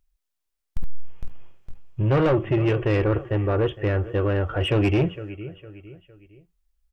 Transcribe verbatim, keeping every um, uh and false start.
Nola utzi diote erortzen babespean zegoen Khaxoggiri?